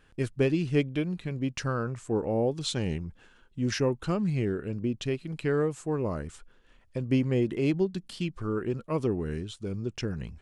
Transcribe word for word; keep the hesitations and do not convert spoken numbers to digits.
If Betty Higdon can be turned for all the same, you shall come here and be taken care of for life, and be made able to keep her in other ways than the turning.